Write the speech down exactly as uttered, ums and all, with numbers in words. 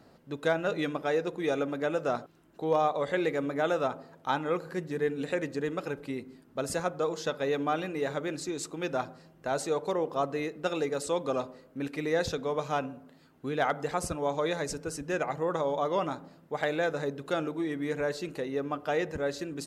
dukaano iyo maqaayado ku yaala magaalada kuwa oo xilliga magaalada aan nololka ka jirin la xiri jiray maqribkii balse hadda u shaqeeya maalin iyo habeen si isku mid ah taasi oo kor u qaaday dakhliga soo gala milkiilayaasha goobahan wiila Cabdi Xasan waa hooyo haysata sideed caruur ah oo agoon ah waxay leedahay dukaan lagu iibiyo raashinka iyo maqaayad raashin